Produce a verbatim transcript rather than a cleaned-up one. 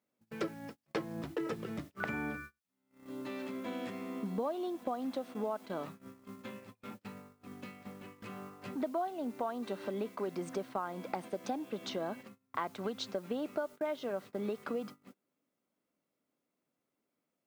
Boiling point of water. The boiling point of a liquid is defined as the temperature at which the vapor pressure of the liquid